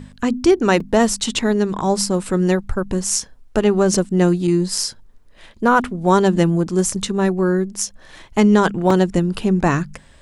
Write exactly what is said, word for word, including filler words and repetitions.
I did my best to turn them also from their purpose, but it was of no use. Not one of them would listen to my words, and not one of them came back.